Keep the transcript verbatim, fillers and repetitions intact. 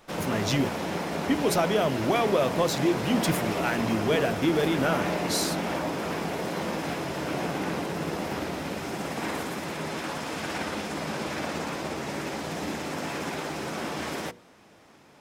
of Nigeria. People sabi am well well cause e dey beautiful and the weather dey very nice.